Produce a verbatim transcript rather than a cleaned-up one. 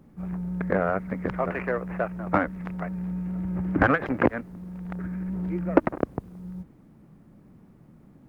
Yeah, I think it's... I'll take care of it this afternoon. All right. Right. And listen, Ken. He's got...